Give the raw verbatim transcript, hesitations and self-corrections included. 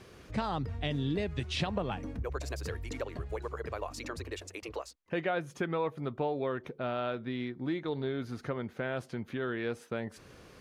Come and live the Chumba life. No purchase necessary. V G W. Void where prohibited by law. See terms and conditions. eighteen plus. Hey guys, it's Tim Miller from The Bulwark. Uh, the legal news is coming fast and furious. Thanks